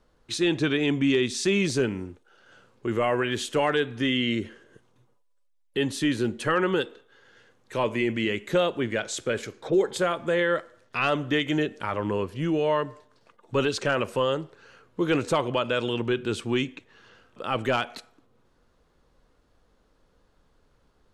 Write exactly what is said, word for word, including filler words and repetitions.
Into the N B A season, we've already started the in-season tournament called the N B A Cup. We've got special courts out there. I'm digging it. I don't know if you are, but it's kind of fun. We're going to talk about that a little bit this week. I've got